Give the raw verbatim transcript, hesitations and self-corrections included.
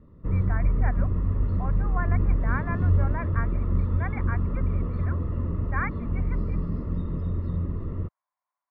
গাড়ি চালক অটোওয়ালাকে লাল আলো জ্বলার আগে সিগনালে আটকে দিয়েছিল তার জিজ্ঞাসা